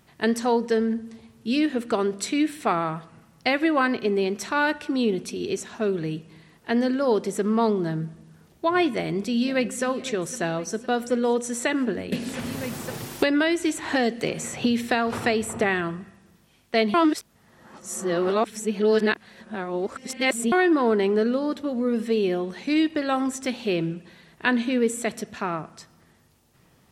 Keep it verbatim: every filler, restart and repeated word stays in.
and told them, "You have gone too far. Everyone in the entire community is holy, and the Lord is among them. Why then do you exalt yourselves above the Lord's assembly?" When Moses heard this, he fell face down. Then he promised, "Tomorrow morning the Lord will reveal who belongs to him and who is set apart."